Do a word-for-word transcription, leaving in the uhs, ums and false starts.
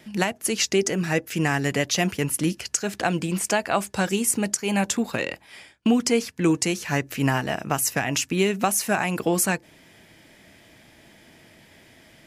Leipzig steht im Halbfinale der Champions League, trifft am Dienstag auf Paris mit Trainer Tuchel. Mutig, blutig, Halbfinale. Was für ein Spiel, was für ein großer...